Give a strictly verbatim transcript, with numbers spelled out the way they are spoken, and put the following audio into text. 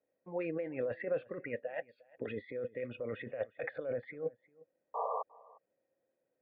El moviment i les seves propietats, posició, temps, velocitat, acceleració.